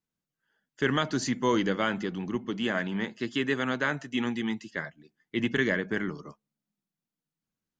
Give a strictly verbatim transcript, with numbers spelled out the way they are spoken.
Fermatosi poi davanti ad un gruppo di anime che chiedevano a Dante di non dimenticarli e di pregare per loro.